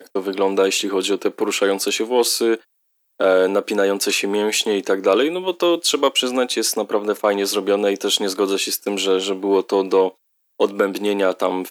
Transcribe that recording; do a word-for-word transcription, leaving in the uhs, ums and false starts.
jak to wygląda, jeśli chodzi o te poruszające się włosy, napinające się mięśnie i tak dalej, no bo to trzeba przyznać jest naprawdę fajnie zrobione i też nie zgodzę się z tym, że, że było to do odbębnienia tam